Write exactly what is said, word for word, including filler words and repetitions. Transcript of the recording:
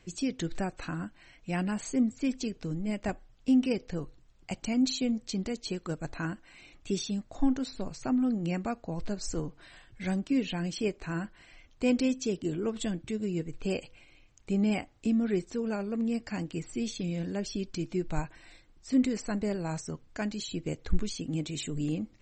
이치 줍다타 야나 심지직도 내답 인게토 attention 진짜 제거바타 대신 콘도소 삼롱 녜바 고답소 랑규 랑시타 덴데제기 롭정 두고 요비테 디네 이모리 졸라 롬녜 칸기 시신여 랍시 디두바 순두 삼베라소 간디시베 tumbu시 녜지슈인